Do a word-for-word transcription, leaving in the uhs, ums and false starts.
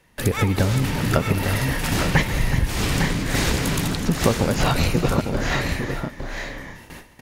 Are you done? I'm fucking done. What the fuck am I talking about?